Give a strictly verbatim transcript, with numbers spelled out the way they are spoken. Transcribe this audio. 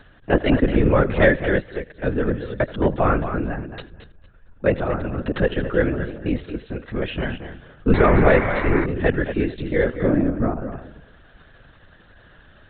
Nothing could be more characteristic of the respectable bondman than that, went on, with a touch of grimness, the assistant commissioner, whose own wife, too, had refused to hear of going abroad.